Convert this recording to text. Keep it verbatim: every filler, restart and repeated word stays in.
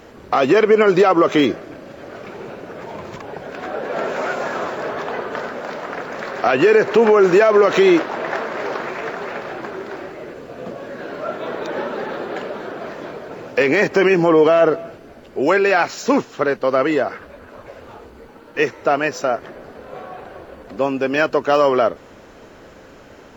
Ayer vino el diablo aquí. Ayer estuvo el diablo aquí. En este mismo lugar huele a azufre todavía esta mesa donde me ha tocado hablar.